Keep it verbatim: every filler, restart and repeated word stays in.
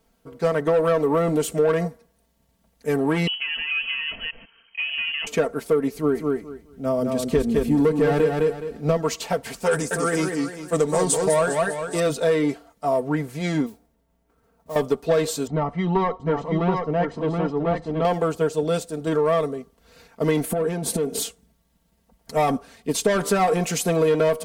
We're going to go around the room this morning and read chapter thirty-three. No, I'm no, just I'm kidding. Just if you look at it, at it, Numbers chapter thirty-three, for the most part, is a uh, review of the places. Now, if you look, there's a list in Exodus, there's a list in Numbers, there's a list in Deuteronomy. I mean, for instance, um, it starts out, interestingly enough,